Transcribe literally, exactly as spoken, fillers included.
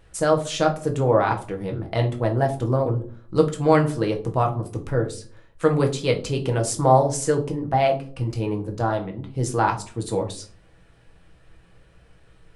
Self shut the door after him, and, when left alone, looked mournfully at the bottom of the purse, from which he had taken a small silken bag containing the diamond, his last resource.